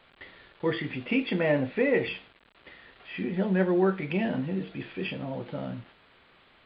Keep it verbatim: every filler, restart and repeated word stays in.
Of course, if you teach a man to fish, shoot, he'll never work again. He'll just be fishing all the time.